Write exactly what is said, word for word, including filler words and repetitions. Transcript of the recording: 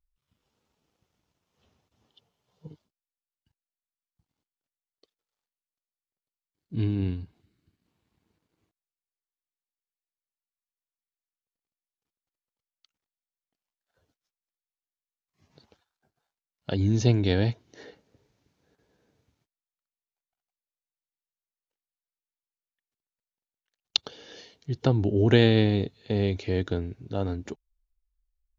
음, 아, 인생 계획? 일단 뭐 올해의 계획은 나는 좀